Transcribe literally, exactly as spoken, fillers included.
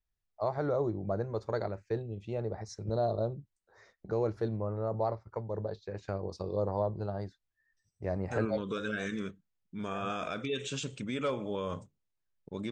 اه حلو قوي. وبعدين بتفرج على فيلم فيه يعني بحس ان انا فاهم جوه الفيلم، وان انا بعرف اكبر بقى الشاشه واصغرها واعمل اللي انا عايزه. يعني حلو حلو قوي. الموضوع ده يعني. ما ابيع الشاشه الكبيره و... واجيب